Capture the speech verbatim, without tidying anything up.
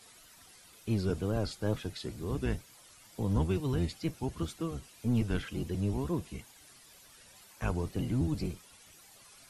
И за два оставшихся года у новой власти попросту не дошли до него руки. А вот люди,